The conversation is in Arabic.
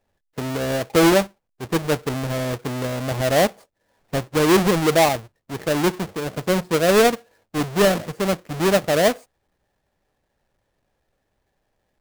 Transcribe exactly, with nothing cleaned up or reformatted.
في القوة وتكبر في في المهارات، فتزوجهم لبعض يخلفوا حصان صغير وتبيع الحصانة الكبيرة خلاص.